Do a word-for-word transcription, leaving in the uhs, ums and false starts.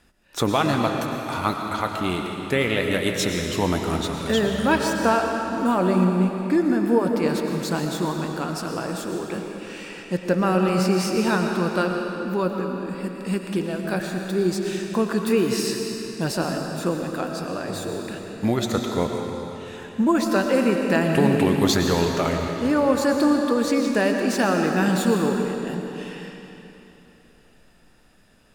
Sun vanhemmat ha- haki teille ja itselleni Suomen kansalaisuuden? Vasta mä olin kymmenvuotias, kun sain Suomen kansalaisuuden. Että mä olin siis ihan tuota vuotta, hetkinen, kaksikymmentäviisi, kolmekymmentäviisi mä sain Suomen kansalaisuuden. Muistatko? Muistan erittäin. Tuntuiko se joltain? Joo, se tuntui siltä, että isä oli vähän surullinen.